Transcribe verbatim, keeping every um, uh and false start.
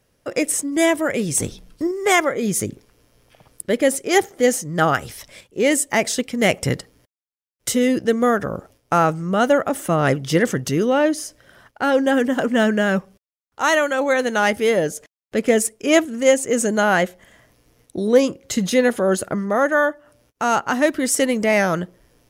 It's never easy, never easy. Because if this knife is actually connected to the murder of mother of five, Jennifer Dulos, oh, no, no, no, no. I don't know where the knife is. Because if this is a knife linked to Jennifer's murder, uh, I hope you're sitting down